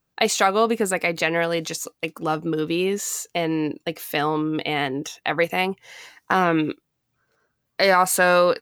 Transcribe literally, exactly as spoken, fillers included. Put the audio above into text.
I struggle because like I generally just like love movies and like film and everything. Um, I also